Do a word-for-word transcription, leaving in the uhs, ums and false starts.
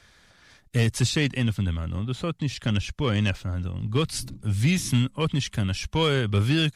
zu steht einer von dem anderen. Das hat nicht keine Spur in der Verhandlung. Gott wissen hat nicht keine Spur bewirkt